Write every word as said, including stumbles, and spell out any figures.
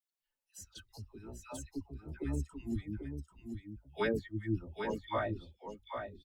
Essas responsabilidades devem ser removidas ou atribuídas aos pais, aos pais.